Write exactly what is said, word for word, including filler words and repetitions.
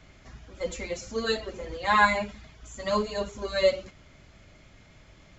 vitreous fluid within the eye, synovial fluid,